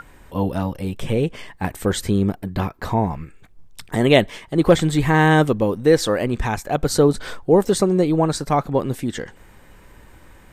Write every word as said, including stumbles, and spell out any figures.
O L A K, at first team dot com. And again, any questions you have about this or any past episodes, or if there's something that you want us to talk about in the future,